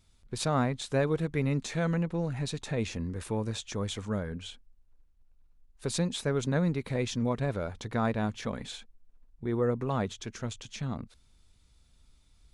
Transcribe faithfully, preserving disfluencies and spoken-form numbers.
Besides, there would have been interminable hesitation before this choice of roads. For since there was no indication whatever to guide our choice, we were obliged to trust to chance.